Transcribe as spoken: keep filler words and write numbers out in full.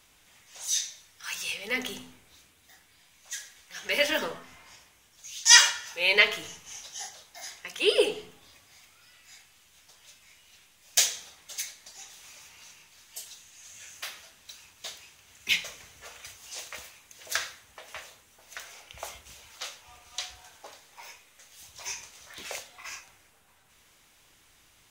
Oye, ven aquí. Perro. Ven aquí. Aquí.